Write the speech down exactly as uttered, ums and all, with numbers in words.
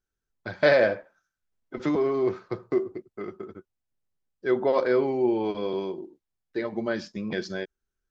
É, eu fico, eu, go- eu tenho algumas linhas, né?